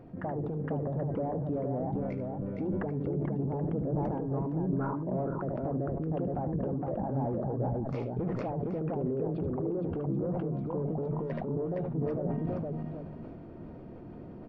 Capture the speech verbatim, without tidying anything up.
कार्यक्रम का तहत तैयार किया गया ये कंटेंट विभाग के तथा नौवीं माह और कक्षा दसवीं के पाठ्यक्रम पर आधारित होगा। इस कार्यक्रम के लिए स्कूल के शिक्षकों को